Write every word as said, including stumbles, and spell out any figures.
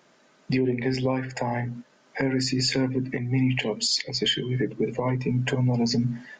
During his lifetime, Hersey served in many jobs associated with writing, journalism,